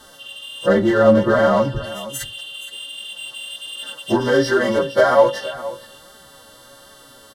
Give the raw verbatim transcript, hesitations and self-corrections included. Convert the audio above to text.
right here on the ground. We're measuring about